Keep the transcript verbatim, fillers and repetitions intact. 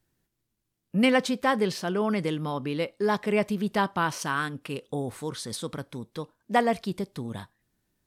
Nella città del salone del mobile la creatività passa anche, o forse soprattutto, dall'architettura.